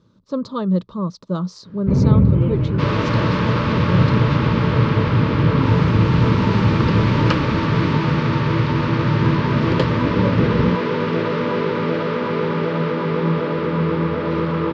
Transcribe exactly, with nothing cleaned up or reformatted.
Some time had passed thus, when the sound of approaching footsteps caught my attention.